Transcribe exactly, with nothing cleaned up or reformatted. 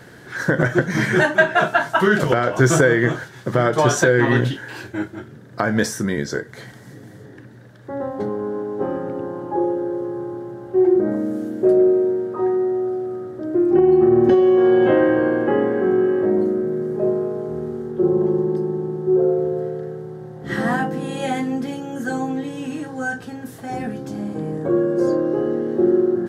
about to say, about to say, I miss the music. Happy endings only work in fairy tales.